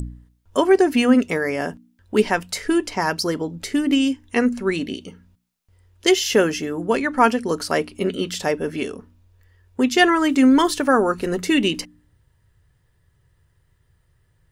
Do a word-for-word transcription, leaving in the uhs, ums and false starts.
Over the viewing area, we have two tabs labeled two D and three D. This shows you what your project looks like in each type of view. We generally do most of our work in the two D tab.